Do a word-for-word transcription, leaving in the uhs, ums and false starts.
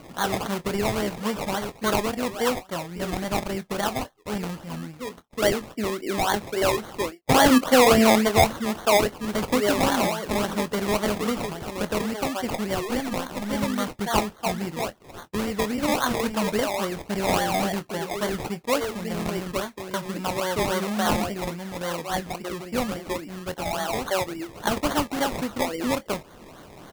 a las autoridades rusas por haberlo puesto de manera reiterada en los medios. I'm calling on the Russian authorities to clear out con las autoridades rusas que permitan que se le atienda en un hospital civil. Y debido a su complejo exteriormente del supuesto de América, afirmaba por un amplio número de instituciones indeterminadas, algunas alturas ciertos